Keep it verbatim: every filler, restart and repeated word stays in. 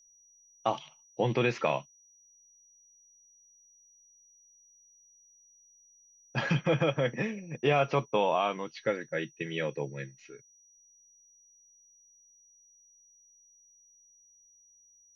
あ、本当ですか？いや、ちょっと、あの、近々行ってみようと思います。